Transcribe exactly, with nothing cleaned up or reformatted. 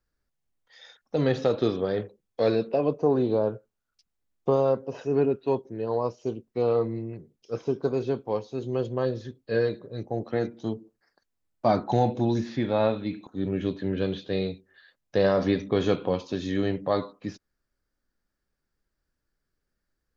Também está tudo bem. Olha, estava-te a ligar para para saber a tua opinião acerca, hum, acerca das apostas, mas mais eh, em concreto, pá, com a publicidade e que nos últimos anos tem, tem havido com as apostas e o impacto que isso